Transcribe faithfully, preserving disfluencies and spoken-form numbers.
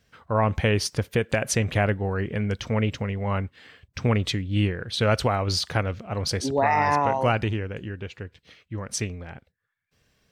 are on pace to fit that same category in the twenty twenty-one twenty-two year. So that's why I was kind of, I don't say surprised, wow. but glad to hear that your district, you weren't seeing that.